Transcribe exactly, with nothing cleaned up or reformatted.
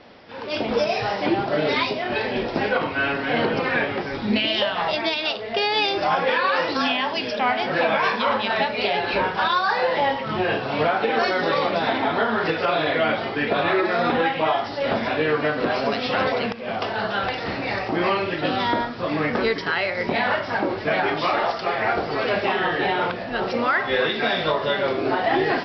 Now. Isn't it good? Yeah, we started giving you cupcakes. But I do remember tonight. I remember the time you guys were big. I do remember the big box. I do remember that one. We wanted to get something like that. You're tired. That big box. You want some more? Yeah, these things don't take over.